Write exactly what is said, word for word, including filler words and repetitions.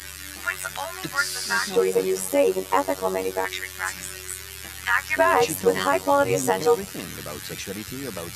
Points only work with factories that use safe and ethical manufacturing practices. Pack your bags with high-quality essentials. Everything about sexuality, about